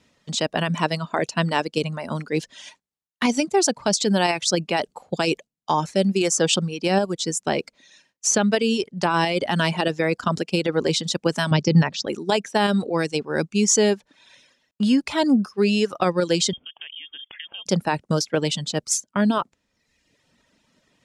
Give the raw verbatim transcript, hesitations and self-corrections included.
and I'm having a hard time navigating my own grief. I think there's a question that I actually get quite often via social media, which is like, somebody died and I had a very complicated relationship with them. I didn't actually like them, or they were abusive. You can grieve a relationship. In fact, most relationships are not.